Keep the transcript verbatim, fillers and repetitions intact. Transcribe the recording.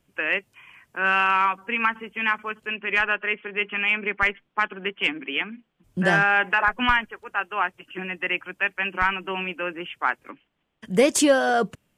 stări. Prima sesiune a fost în perioada treisprezece noiembrie - patru decembrie, da. Dar acum a început a doua sesiune de recrutări pentru anul două mii douăzeci și patru. Deci,